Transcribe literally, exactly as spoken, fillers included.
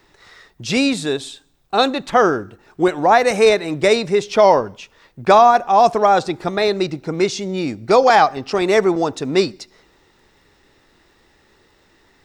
Jesus, undeterred, went right ahead and gave His charge. God authorized and commanded me to commission you. Go out and train everyone to meet